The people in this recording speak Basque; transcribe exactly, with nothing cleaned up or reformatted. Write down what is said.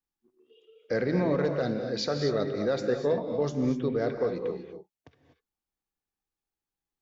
Erritmo horretan esaldi bat idazteko bost minutu beharko ditu.